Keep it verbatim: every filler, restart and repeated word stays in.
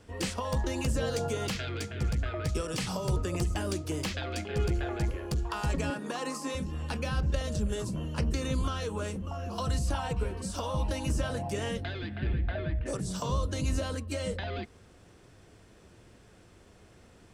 This whole thing is elegant. Yo, this whole thing is elegant. I got medicine, I got Benjamins. I did it my way. Oh, this high grade. This whole thing is elegant. Yo, this whole thing is elegant.